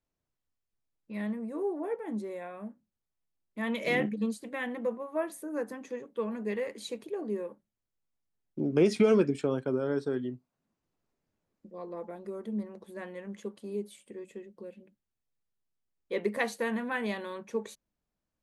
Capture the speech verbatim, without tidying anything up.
Yani yo var bence ya. Yani eğer bilinçli bir anne baba varsa zaten çocuk da ona göre şekil alıyor. Ben hiç görmedim şu ana kadar, öyle söyleyeyim. Vallahi ben gördüm, benim kuzenlerim çok iyi yetiştiriyor çocuklarını. Ya birkaç tane var yani, onu çok